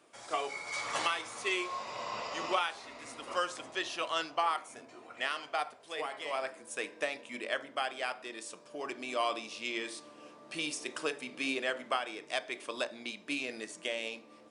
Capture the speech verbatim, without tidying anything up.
Coke, I'm Ice-T. You watch it. This is the first official unboxing. Now I'm about to play the game. I can say thank you to everybody out there that supported me all these years. Peace to Cliffy B and everybody at Epic for letting me be in this game.